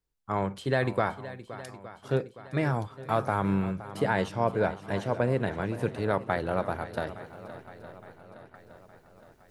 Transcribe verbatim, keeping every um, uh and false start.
เอาที่แรกดีกว่าคือไม่เอาเอาตามที่ไอชอบดีกว่าไอชอบประเทศไหนมากที่สุดที่เราไปแล้วเราประทับใจ